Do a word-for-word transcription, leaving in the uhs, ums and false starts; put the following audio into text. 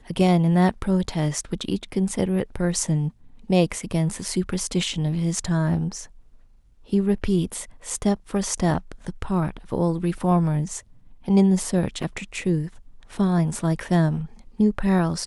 Again, in that protest which each considerate person makes against the superstition of his times, he repeats step for step the part of old reformers, and in the search after truth finds, like them, new perils